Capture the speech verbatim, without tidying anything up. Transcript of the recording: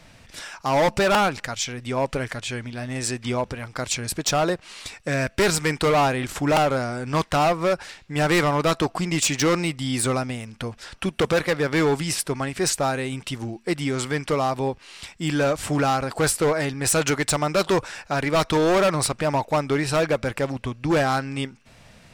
A Opera, il carcere di Opera, il carcere milanese di Opera è un carcere speciale, eh, per sventolare il foulard Notav mi avevano dato quindici giorni di isolamento, tutto perché vi avevo visto manifestare in tv ed io sventolavo il foulard. Questo è il messaggio che ci ha mandato, è arrivato ora, non sappiamo a quando risalga perché ha avuto due anni